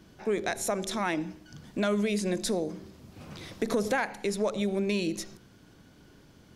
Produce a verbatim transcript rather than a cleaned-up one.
group at some time. No reason at all. Because that is what you will need